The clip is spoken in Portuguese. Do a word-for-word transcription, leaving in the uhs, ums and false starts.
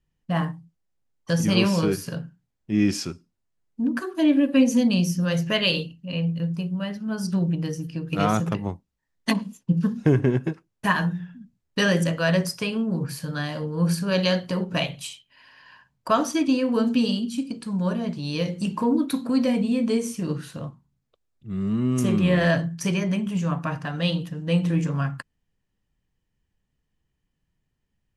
Tá. Então E seria um você? urso. Isso. Nunca parei pra pensar nisso, mas peraí. é, Eu tenho mais umas dúvidas aqui que eu queria Ah, tá saber. bom. Tá. Beleza, agora tu tem um urso, né? O urso, ele é o teu pet. Qual seria o ambiente que tu moraria e como tu cuidaria desse urso? Hum. Seria, seria dentro de um apartamento, dentro de uma